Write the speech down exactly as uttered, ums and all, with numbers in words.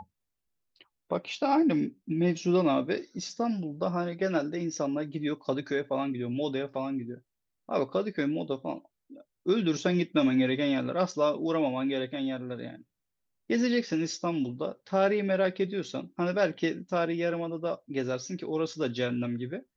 Bak işte aynı mevzudan abi. İstanbul'da hani genelde insanlar gidiyor Kadıköy'e falan gidiyor. Moda'ya falan gidiyor. Abi Kadıköy, Moda falan öldürsen gitmemen gereken yerler. Asla uğramaman gereken yerler yani. Gezeceksen İstanbul'da tarihi merak ediyorsan hani belki tarihi Yarımada'da gezersin ki orası da cehennem gibi.